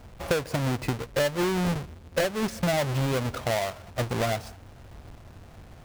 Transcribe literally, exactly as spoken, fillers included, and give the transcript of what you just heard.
folks on YouTube, every every small G M car of the last